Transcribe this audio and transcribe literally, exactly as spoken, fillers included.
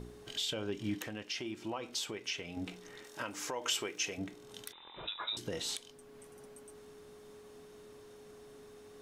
so that you can achieve light switching and frog switching. This.